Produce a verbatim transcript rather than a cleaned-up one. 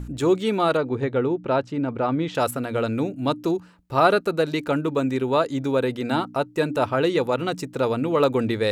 ಜೋಗೀಮಾರಾ ಗುಹೆಗಳು ಪ್ರಾಚೀನ ಬ್ರಾಹ್ಮಿ ಶಾಸನಗಳನ್ನು ಮತ್ತು ಭಾರತದಲ್ಲಿ ಕಂಡುಬಂದಿರುವ ಇದುವರೆಗಿನ ಅತ್ಯಂತ ಹಳೆಯ ವರ್ಣಚಿತ್ರವನ್ನು ಒಳಗೊಂಡಿವೆ.